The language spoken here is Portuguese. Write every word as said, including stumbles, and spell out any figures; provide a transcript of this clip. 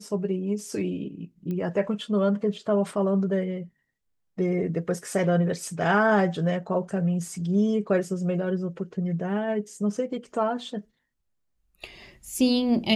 sobre isso e, e até continuando que a gente estava falando de, de- depois que sai da universidade, né? Qual o caminho seguir, quais as melhores oportunidades. Não sei o que que tu acha. Sim,